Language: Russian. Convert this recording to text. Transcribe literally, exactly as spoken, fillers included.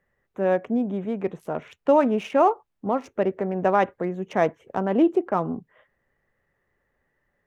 Т книги Вигельса. Что еще можешь порекомендовать поизучать аналитикам?